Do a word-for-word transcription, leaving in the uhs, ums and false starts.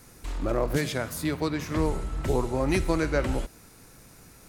منافع شخصی خودش رو قربانی کنه در مخ...